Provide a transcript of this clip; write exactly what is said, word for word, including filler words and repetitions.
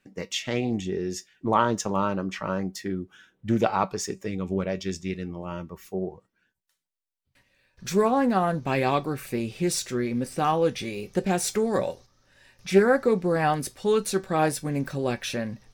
that changes line to line. I'm trying to do the opposite thing of what I just did in the line before. Drawing on biography, history, mythology, the pastoral, Jericho Brown's Pulitzer Prize-winning collection,